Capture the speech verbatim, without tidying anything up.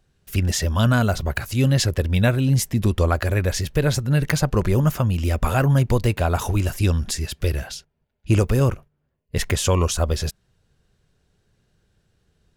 Fin de semana, las vacaciones, a terminar el instituto, la carrera, si esperas a tener casa propia, una familia, a pagar una hipoteca, a la jubilación, si esperas. Y lo peor es que solo sabes